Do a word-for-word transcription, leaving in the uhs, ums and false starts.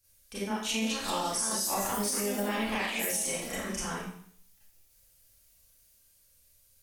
did not change costs, obviously the manufacturers did every time.